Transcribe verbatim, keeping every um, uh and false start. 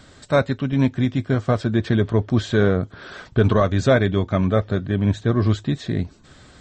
Asta atitudine critică față de cele propuse pentru avizare deocamdată de Ministerul Justiției?